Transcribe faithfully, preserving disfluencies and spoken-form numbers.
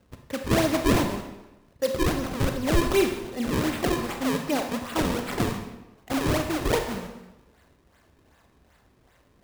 to fill the body, but Jesus is no use and no service from the guilt and power of sin, and every person